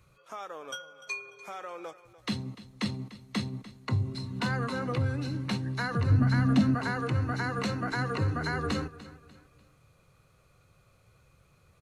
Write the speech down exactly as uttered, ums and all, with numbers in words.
I don't know. I don't know. I remember when. I remember. I remember. I remember. I remember. I remember. I remember.